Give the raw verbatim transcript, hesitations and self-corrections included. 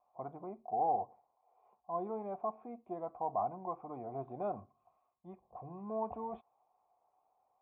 벌어지고 있고, 어, 이로 인해서 수익 기회가 더 많은 것으로 여겨지는 이 공모주